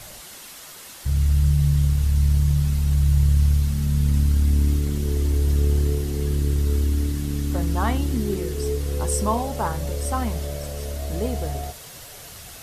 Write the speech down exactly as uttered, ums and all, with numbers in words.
For nine years, a small band of scientists labored